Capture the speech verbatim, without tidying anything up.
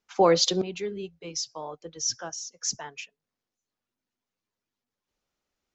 forced Major League Baseball to discuss expansion.